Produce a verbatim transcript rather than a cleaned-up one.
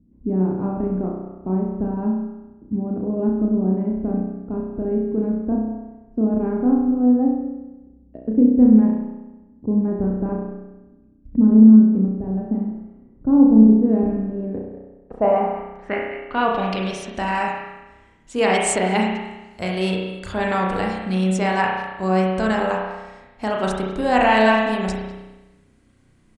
ja aurinko paistaa mun ullakkohuoneiston kattoikkunasta suoraan kasvoille. Sitten mä, kun mä, tota, mä olin hankkinut tällaisen kaupunkipyörän, niin se, se kaupunki, missä tää sijaitsee, eli Grenoble, niin siellä voi todella helposti pyöräillä. Niin mä